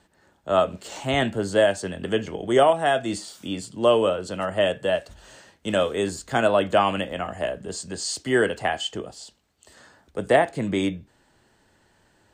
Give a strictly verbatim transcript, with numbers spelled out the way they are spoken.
um, can possess an individual. We all have these these loas in our head that, you know, is kind of like dominant in our head, this this spirit attached to us. But that can be